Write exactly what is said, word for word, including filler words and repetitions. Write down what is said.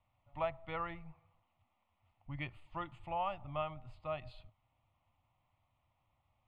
blackberry. We get fruit fly at the moment. The state's